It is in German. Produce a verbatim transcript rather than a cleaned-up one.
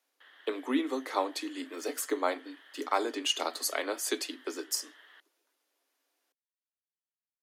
Im Greenville County liegen sechs Gemeinden, die alle den Status einer City besitzen.